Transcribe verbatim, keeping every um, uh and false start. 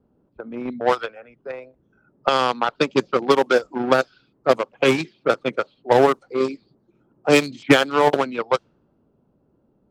to me more than anything. Um, I think it's a little bit less of a pace. I think a slower pace in general when you look